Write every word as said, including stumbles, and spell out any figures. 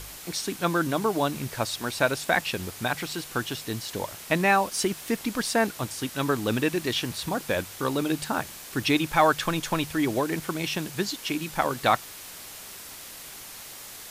Sleep Number number one in customer satisfaction with mattresses purchased in-store. And now, save fifty percent on Sleep Number limited edition smart bed for a limited time. For J D Power twenty twenty-three award information, visit j d power dot com.